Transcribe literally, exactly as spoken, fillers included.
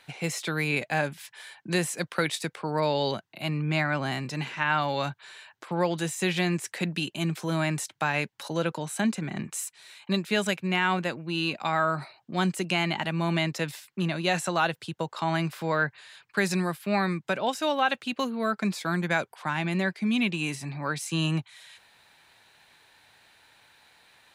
history of this approach to parole in Maryland and how parole decisions could be influenced by political sentiments. And it feels like now that we are once again at a moment of, you know, yes, a lot of people calling for prison reform, but also a lot of people who are concerned about crime in their communities and who are seeing